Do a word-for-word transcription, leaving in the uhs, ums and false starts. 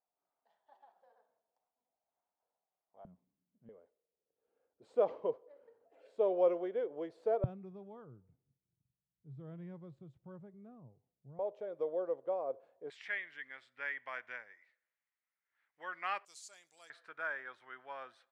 Wow. Anyway. So, so what do we do? We sit under the Word. Is there any of us that's perfect? No. We're all changed. The Word of God is changing us day by day. We're not the same place today as we was